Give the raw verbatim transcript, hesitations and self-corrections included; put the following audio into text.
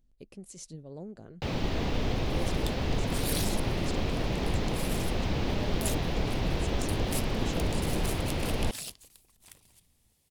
It consisted of a long gun.